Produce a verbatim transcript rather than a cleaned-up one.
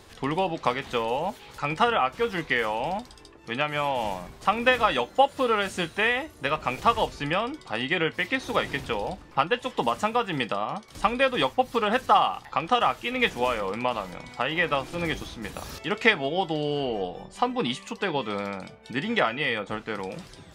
돌거북 가겠죠. 강타를 아껴줄게요. 왜냐면 상대가 역버프를 했을 때 내가 강타가 없으면 바이게를 뺏길 수가 있겠죠. 반대쪽도 마찬가지입니다. 상대도 역버프를 했다. 강타를 아끼는 게 좋아요. 웬만하면 바이게에다 쓰는 게 좋습니다. 이렇게 먹어도 삼 분 이십 초 대거든. 느린 게 아니에요 절대로.